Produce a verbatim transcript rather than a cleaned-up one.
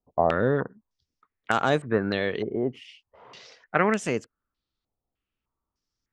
Are I I've been there. I it's I don't wanna say it's